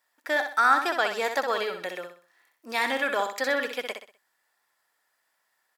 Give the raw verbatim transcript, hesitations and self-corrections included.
ആകെ വയ്യാത്ത പോലെ ഉണ്ടല്ലോ. ഞാനൊരു ഡോക്ടറെ വിളിക്കട്ടെ?